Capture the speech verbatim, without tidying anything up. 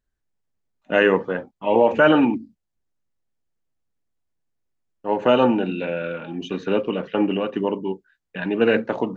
ايوه فاهم. هو فعلا هو فعلا ال- المسلسلات والافلام دلوقتي برضو يعني بدات تاخد